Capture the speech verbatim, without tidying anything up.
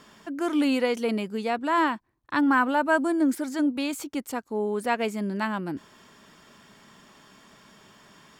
गोरलै रायज्लायनाय गैयाब्ला, आं माब्लाबाबो नोंसोरजों बे सिकित्साखौ जागायजेन्नो नाङामोन!